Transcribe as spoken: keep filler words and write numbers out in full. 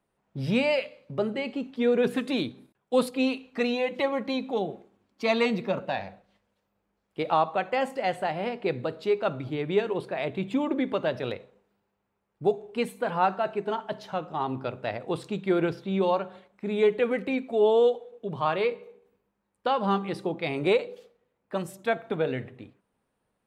ये बंदे की क्यूरियोसिटी उसकी क्रिएटिविटी को चैलेंज करता है कि आपका टेस्ट ऐसा है कि बच्चे का बिहेवियर, उसका एटीट्यूड भी पता चले, वो किस तरह का कितना अच्छा काम करता है, उसकी क्यूरियोसिटी और क्रिएटिविटी को उभारे, तब हम इसको कहेंगे कंस्ट्रक्ट वैलिडिटी।